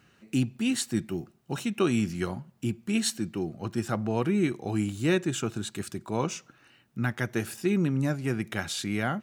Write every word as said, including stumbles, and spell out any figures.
Η πίστη του, όχι το ίδιο, η πίστη του ότι θα μπορεί ο ηγέτης ο θρησκευτικός να κατευθύνει μια διαδικασία